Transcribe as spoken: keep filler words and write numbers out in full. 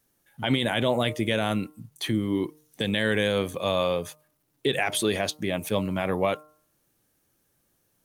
I mean, I don't like to get on to the narrative of it absolutely has to be on film no matter what.